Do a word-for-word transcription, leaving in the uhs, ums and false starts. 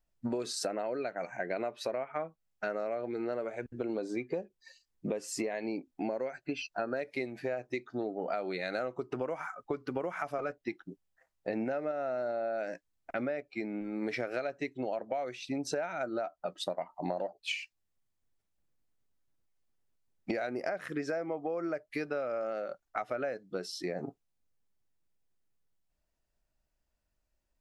بص انا هقول لك على حاجه. انا بصراحه انا رغم ان انا بحب المزيكا، بس يعني ما روحتش اماكن فيها تكنو قوي. يعني انا كنت بروح كنت بروح حفلات تكنو، انما اماكن مشغله تكنو اربعة وعشرين ساعه لا بصراحه ما روحتش. يعني اخري زي ما بقول لك كده حفلات بس يعني.